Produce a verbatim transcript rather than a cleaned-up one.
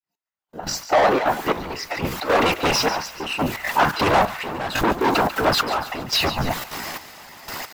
La storia degli scrittori ecclesiastici attirò fin da subito la sua attenzione.